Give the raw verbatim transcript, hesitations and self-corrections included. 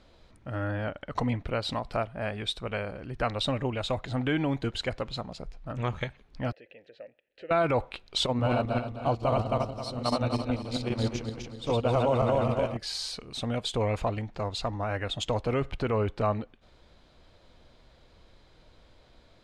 Jag kom in på det snart här. Just vad det lite andra sådana roliga saker som du nog inte uppskattar på samma sätt. Men okay. Jag tycker det är intressant. Tyvärr dock, som med allt annat som när man är lite mindre så, så det här var det som jag förstår i alla fall inte av samma ägare som startade upp det då, utan